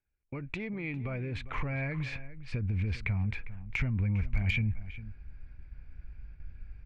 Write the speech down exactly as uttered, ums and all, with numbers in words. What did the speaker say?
"What do you mean by this, Craggs?" said the Viscount, trembling with passion.